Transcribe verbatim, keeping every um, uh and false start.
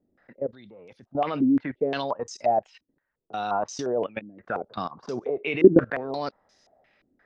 every day. If it's not on the YouTube channel, it's at uh, cereal at midnight dot com. So it, it is a balance.